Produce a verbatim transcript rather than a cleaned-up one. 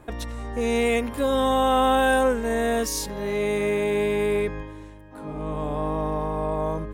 in guileless sleep.